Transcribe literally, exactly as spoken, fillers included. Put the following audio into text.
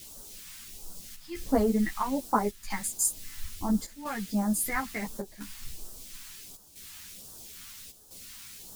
He played in all five tests on tour against South Africa.